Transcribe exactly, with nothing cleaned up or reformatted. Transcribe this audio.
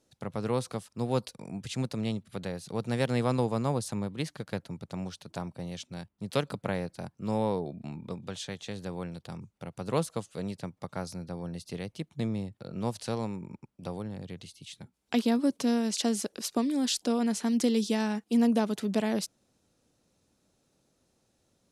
про подростков. Ну вот почему-то мне не попадается. Вот, наверное, Ивановы-Ивановы самое близко к этому, потому что там, конечно, не только про это, но большая часть довольно там про подростков. Они там показаны довольно стереотипными, но в целом довольно реалистично. А я вот э, сейчас вспомнила, что на самом деле я иногда вот выбираю